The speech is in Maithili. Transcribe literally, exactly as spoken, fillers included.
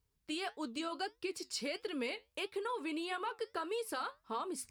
वित्तीय उद्योगक किछु क्षेत्रमे एखनो विनियमक कमीसँ हम